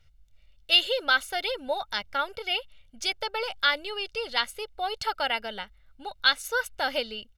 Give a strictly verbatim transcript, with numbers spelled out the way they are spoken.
ଏହି ମାସରେ ମୋ ଆକାଉଣ୍ଟରେ ଯେତେବେଳେ ଆନ୍ୟୁଇଟି ରାଶି ପଇଠ କରାଗଲା, ମୁଁ ଆଶ୍ୱସ୍ତ ହେଲି।